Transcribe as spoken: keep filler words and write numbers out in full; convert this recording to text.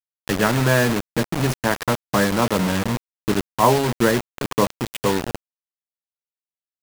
A young man is getting his hair cut by another man with a towel draped across his shoulders.